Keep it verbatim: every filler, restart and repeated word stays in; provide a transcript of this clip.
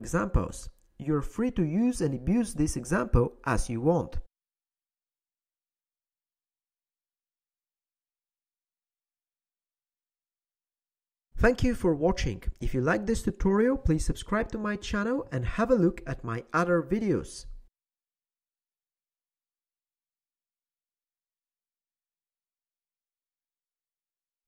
Examples. You're free to use and abuse this example as you want. Thank you for watching. If you like this tutorial, please subscribe to my channel and have a look at my other videos.